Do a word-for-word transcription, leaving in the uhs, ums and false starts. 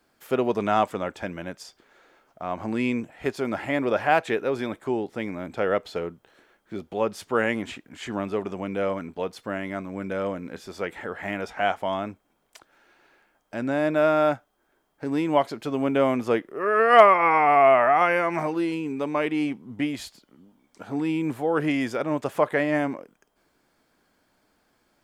fiddle with the knob for another ten minutes. Um, Helene hits her in the hand with a hatchet. That was the only cool thing in the entire episode. There's blood spraying, and she she runs over to the window, and blood spraying on the window, and it's just like her hand is half on. And then uh, Helene walks up to the window and is like, I am Helene, the mighty beast. Helene Voorhees. I don't know what the fuck I am.